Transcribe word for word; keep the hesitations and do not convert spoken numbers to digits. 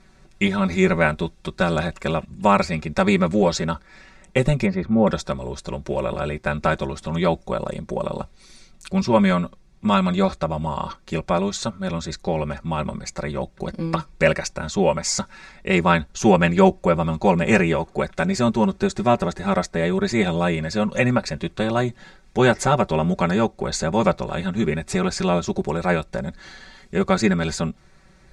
ihan hirveän tuttu tällä hetkellä varsinkin, tai viime vuosina, etenkin siis muodostamaluistelun puolella, eli tämän taitoluistelun joukkuelajin puolella. Kun Suomi on maailman johtava maa kilpailuissa, meillä on siis kolme maailmanmestarijoukkuetta mm. pelkästään Suomessa, ei vain Suomen joukkue, vaan on kolme eri joukkuetta, niin se on tuonut tietysti valtavasti harrastajia juuri siihen lajiin, ja se on enimmäkseen tyttöjen laji. Pojat saavat olla mukana joukkueessa ja voivat olla ihan hyvin, että se ei ole sillä lailla sukupuolirajoitteinen, ja joka siinä mielessä on